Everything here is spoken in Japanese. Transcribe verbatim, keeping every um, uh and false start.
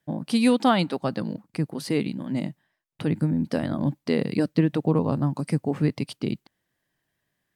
企業単位とかでも結構生理のね取り組みみたいなのってやってるところがなんか結構増えてきていて、